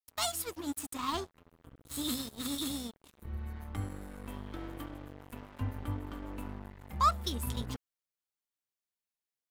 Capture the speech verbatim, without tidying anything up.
space with me today. Obviously,